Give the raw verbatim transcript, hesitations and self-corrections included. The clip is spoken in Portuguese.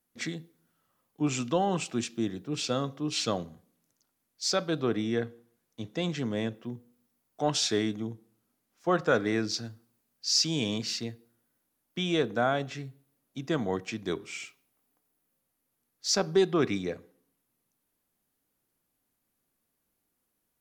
Os dons do Espírito Santo são sabedoria, entendimento, conselho, fortaleza, ciência, piedade e temor de Deus. Sabedoria.